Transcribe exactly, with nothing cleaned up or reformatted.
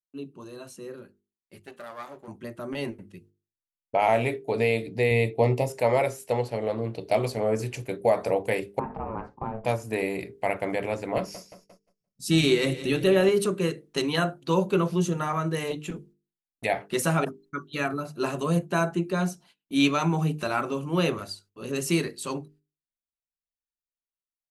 y poder hacer este trabajo completamente. Vale, cu- ¿de, de cuántas cámaras estamos hablando en total? O sea, me habéis dicho que cuatro, ok. ¿Cuántas de para cambiar las demás? Sí, este, yo te había dicho que tenía dos que no funcionaban, de hecho, Ya, que esas habría que cambiarlas, las dos estáticas y vamos a instalar dos nuevas. Es decir, son